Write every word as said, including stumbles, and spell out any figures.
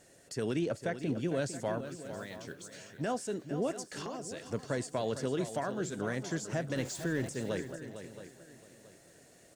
Volatility affecting U S farmers and ranchers. Nelson, what's causing the price volatility farmers and ranchers have been experiencing lately?